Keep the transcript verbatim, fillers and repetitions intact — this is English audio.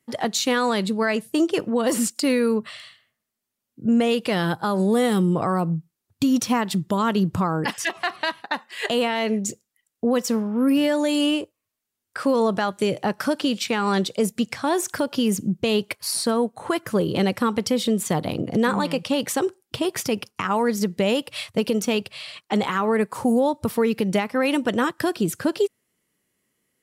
a challenge where I think it was to make a, a limb or a detached body part. And what's really cool about the a cookie challenge is because cookies bake so quickly in a competition setting, and not mm. like a cake. Some cakes take hours to bake. They can take an hour to cool before you can decorate them, but not cookies. Cookies